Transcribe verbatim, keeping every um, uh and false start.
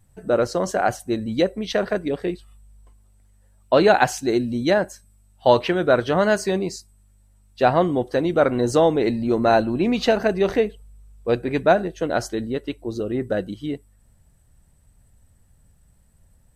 بر اساس اصل علیت میچرخد یا خیر؟ آیا اصل علیت حاکم بر جهان هست یا نیست؟ جهان مبتنی بر نظام علی و معلولی میچرخد یا خیر؟ باید بگه بله، چون اصل علیت یک گزاره بدیهیه.